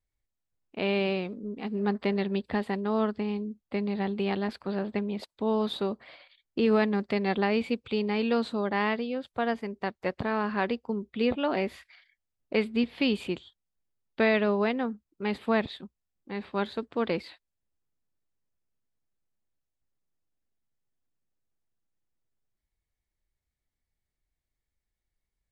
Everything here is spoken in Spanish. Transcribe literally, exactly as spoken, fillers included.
eh, en mantener mi casa en orden, tener al día las cosas de mi esposo y bueno, tener la disciplina y los horarios para sentarte a trabajar y cumplirlo es, es difícil, pero bueno, me esfuerzo, me esfuerzo por eso.